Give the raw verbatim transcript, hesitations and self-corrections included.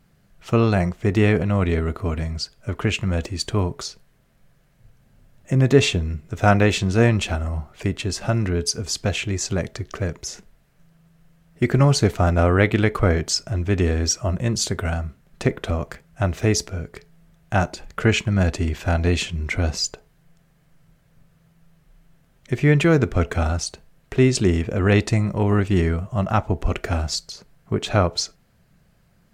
full-length video and audio recordings of Krishnamurti's talks. In addition, the Foundation's own channel features hundreds of specially selected clips. You can also find our regular quotes and videos on Instagram, TikTok, and Facebook at Krishnamurti Foundation Trust. If you enjoy the podcast, please leave a rating or review on Apple Podcasts, which helps.